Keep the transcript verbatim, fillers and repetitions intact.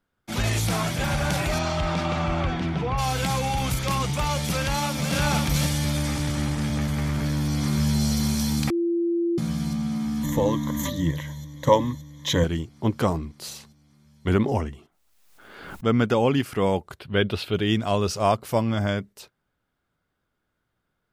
Folge vier. Tom, Jerry und Gans. Mit dem Olli. Wenn man den Olli fragt, wer das für ihn alles angefangen hat,